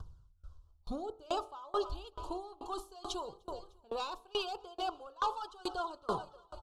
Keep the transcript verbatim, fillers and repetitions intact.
હું તે ફાઉલથી ખૂબ ગુસ્સે છું. રેફરીએ તેને બોલાવવો જોઈતો હતો.